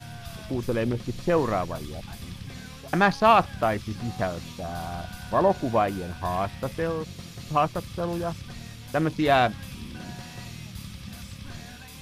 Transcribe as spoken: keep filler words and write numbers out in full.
kuuntelee myöskin seuraavan jakson. Tämä saattaisi sisältää valokuvaajien haastatel- haastatteluja, tämmösiä